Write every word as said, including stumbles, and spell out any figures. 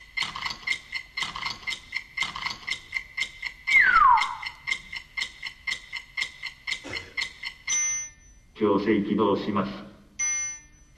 調整起動します。